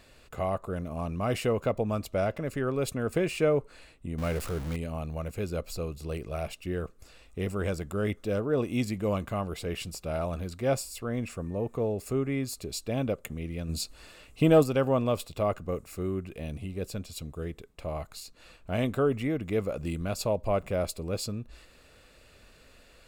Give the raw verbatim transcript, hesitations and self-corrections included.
Cochran on my show a couple months back, and if you're a listener of his show, you might have heard me on one of his episodes late last year. Avery has a great, uh, really easygoing conversation style, and his guests range from local foodies to stand-up comedians. He knows that everyone loves to talk about food, and he gets into some great talks. I encourage you to give the Mess Hall podcast a listen.